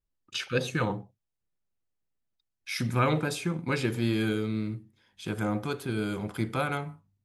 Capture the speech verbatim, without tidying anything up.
Je suis pas sûr, hein. Je suis vraiment pas sûr. Moi, j'avais euh, j'avais un pote euh, en prépa là.